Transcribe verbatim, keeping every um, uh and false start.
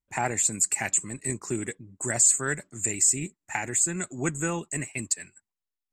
Paterson's catchment include Gresford, Vasey, Paterson, Woodville and Hinton.